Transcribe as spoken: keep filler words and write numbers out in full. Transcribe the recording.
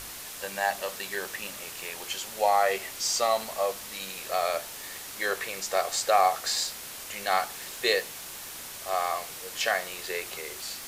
than that of the European A K, which is why some of the uh, European style stocks do not fit um, the Chinese A Ks.